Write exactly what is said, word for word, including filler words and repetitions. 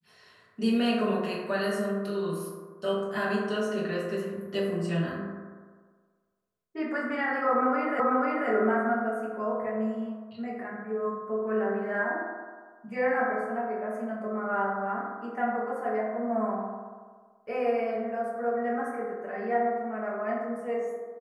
Dime como que cuáles son tus top hábitos que crees que sí te funcionan. Sí, pues mira, digo, me voy a ir de, me voy a ir de lo más, más básico que a mí me cambió un poco la vida. Yo era una persona que casi no tomaba agua y tampoco sabía cómo eh, los problemas que te traía no tomar agua. Entonces,